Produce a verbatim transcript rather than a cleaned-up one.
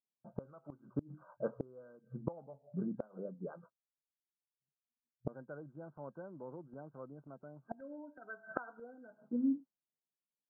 tellement positif. Euh, c'est euh, du bonbon de lui parler à Diane. On est avec Diane Fontaine. Bonjour Diane, ça va bien ce matin? Allô, ça va super bien, merci.